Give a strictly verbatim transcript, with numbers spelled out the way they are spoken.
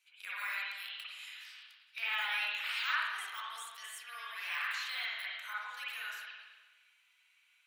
you're wearing pink. And I, I have this almost visceral reaction that probably goes